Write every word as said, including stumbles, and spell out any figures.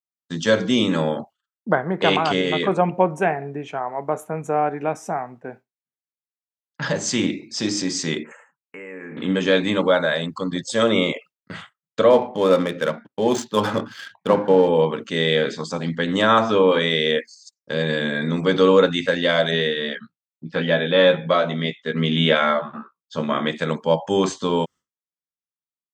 il giardino Beh, mica e male, una che cosa un po' zen, diciamo, abbastanza rilassante. Eh, sì, sì, sì, sì. Eh, Il mio giardino, guarda, è in condizioni troppo da mettere a posto, troppo perché sono stato impegnato e eh, non vedo l'ora di tagliare, di tagliare l'erba, di mettermi lì a, insomma, a metterlo un po' a posto.